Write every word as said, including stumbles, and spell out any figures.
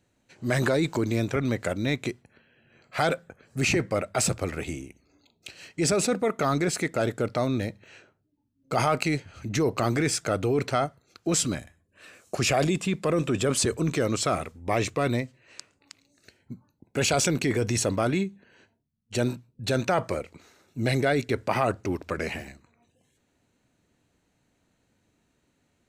महंगाई को नियंत्रण में करने के हर विषय पर असफल रही। इस अवसर पर कांग्रेस के कार्यकर्ताओं ने कहा कि जो कांग्रेस का दौर था उसमें खुशहाली थी, परंतु जब से उनके अनुसार भाजपा ने प्रशासन की गद्दी संभाली, जन जनता पर महंगाई के पहाड़ टूट पड़े हैं।